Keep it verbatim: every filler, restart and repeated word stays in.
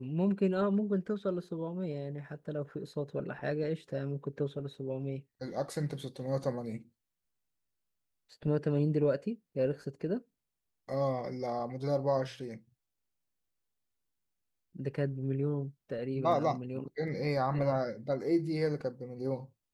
ممكن اه ممكن توصل لسبعمية يعني، حتى لو في اقساط ولا حاجة قشطة يعني، ممكن توصل لسبعمية. الاكسنت ب ستمية وتمانين. ستمية وتمانين دلوقتي هي رخصت كده؟ اه لا، موديل اربعة وعشرين. ده كانت بمليون لا تقريبا او لا، مليون. مليون ايه يا عم؟ اه ده ده الاي دي هي اللي كانت بمليون.